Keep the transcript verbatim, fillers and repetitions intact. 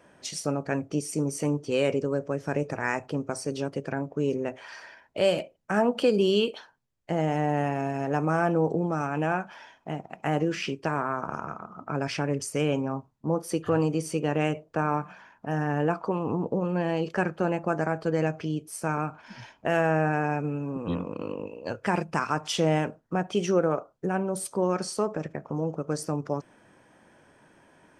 Ci sono tantissimi sentieri dove puoi fare trekking, passeggiate tranquille. E anche lì eh, la mano umana eh, è riuscita a, a lasciare il segno. Mozziconi di sigaretta, eh, la com- un- il cartone quadrato della pizza, Mm. ehm, cartacee. Ma ti giuro, l'anno scorso, perché comunque questo è un po'